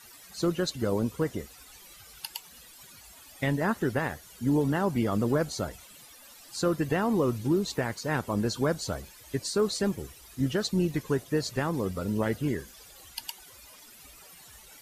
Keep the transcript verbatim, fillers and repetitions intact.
So just go and click it. And after that, you will now be on the website. So to download BlueStacks app on this website, it's so simple. You just need to click this download button right here.